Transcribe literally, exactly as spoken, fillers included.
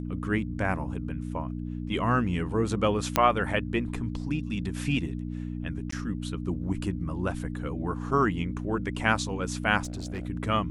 A great battle had been fought. The army of Rosabella's father had been completely defeated, and the troops of the wicked Malefica were hurrying toward the castle as fast as they could come.